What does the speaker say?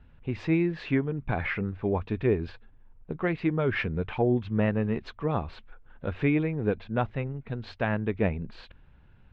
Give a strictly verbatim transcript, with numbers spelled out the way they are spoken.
He sees human passion for what it is, a great emotion that holds men in its grasp, a feeling that nothing can stand against.